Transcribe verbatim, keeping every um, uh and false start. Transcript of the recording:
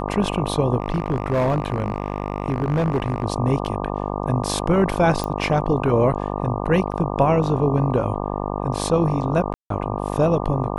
Tristram saw the people drawn to him, he remembered he was naked, and spurred fast the chapel door, and brake the bars of a window, and so he leapt out and fell upon the